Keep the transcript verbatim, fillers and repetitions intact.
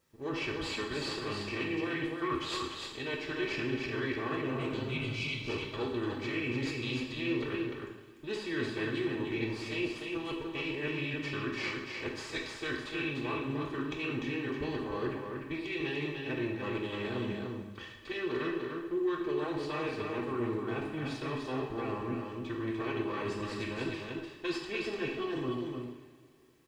Worship service on January first, in a tradition carried on under the leadership of Elder James E. Taylor. This year's venue will be in Saint Philip A M E Church at six thirteen Martin Luther King Junior Boulevard, beginning at eleven a m Taylor, who worked alongside the Reverend Matthew Southall Brown to revitalize this event, has taken the helm